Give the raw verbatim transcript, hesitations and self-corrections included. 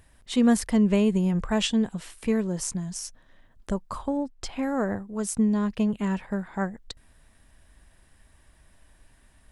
She must convey the impression of fearlessness, though cold terror was knocking at her heart.